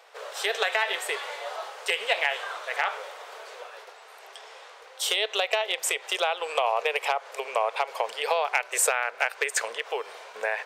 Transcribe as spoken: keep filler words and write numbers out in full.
เคสไลกา เอ็ม สิบ เจ๋งยังไงนะครับเคสไลกา เอ็ม สิบ ที่ร้านลุงหนอเนี่ยนะครับลุงหนอทำของยี่ห้ออาร์ติซานอาร์ติสของญี่ปุ่นนะ